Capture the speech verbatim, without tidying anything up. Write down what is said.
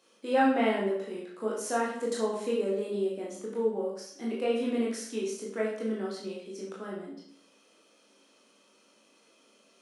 The young man on the poop caught sight of the tall figure leaning against the bulwarks, and it gave him an excuse to break the monotony of his employment.